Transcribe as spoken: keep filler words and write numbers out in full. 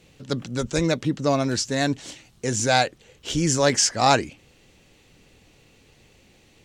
The the thing that people don't understand is that he's like Scotty.